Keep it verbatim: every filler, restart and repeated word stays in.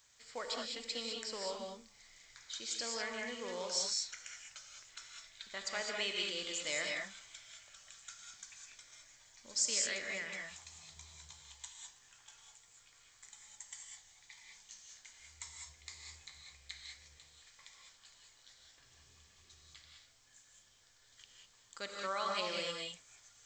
fourteen, fifteen weeks old. She's still learning the rules. That's why the baby gate is there. We'll see it right here. Good girl, Haley.